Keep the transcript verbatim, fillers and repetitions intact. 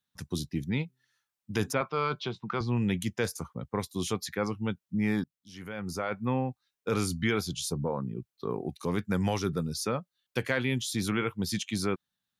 позитивни. Децата, честно казано, не ги тествахме. Просто защото си казахме, ние живеем заедно, разбира се, че са болни от, от COVID, не може да не са. Така или иначе се изолирахме всички за